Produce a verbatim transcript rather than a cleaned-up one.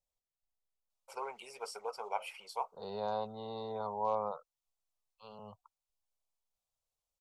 في الدوري الانجليزي بس دلوقتي ما بيلعبش فيه، صح؟ يعني هو مم،